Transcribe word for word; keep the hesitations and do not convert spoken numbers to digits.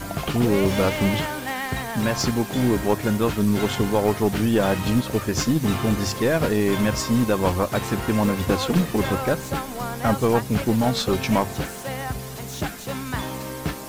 Bah, merci beaucoup Brocklanders de nous recevoir aujourd'hui à Jinx Prophecy, du Pont Disquaire, et merci d'avoir accepté mon invitation pour le podcast. Un peu avant qu'on commence, tu m'as